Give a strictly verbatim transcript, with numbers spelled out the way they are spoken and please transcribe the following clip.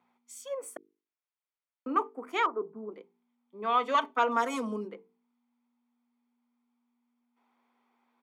Sine Saloum nokku heewɗo duunde ñoojoot palmarin munde